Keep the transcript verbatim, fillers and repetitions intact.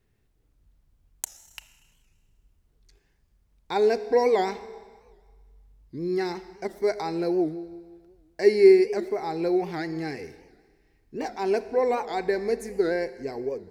Alẽkplɔla nya eƒe alẽwo eye eƒe alẽwo hã nyae. Ne alẽkplɔla aɖe medi be yeawɔ